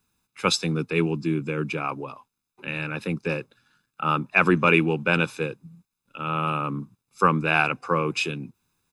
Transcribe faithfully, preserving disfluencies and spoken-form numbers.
trusting that they will do their job well. And I think that um, everybody will benefit um, from that approach. And